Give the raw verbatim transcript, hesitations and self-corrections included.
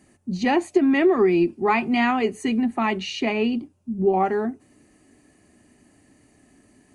Just a memory, right now it signified shade, water,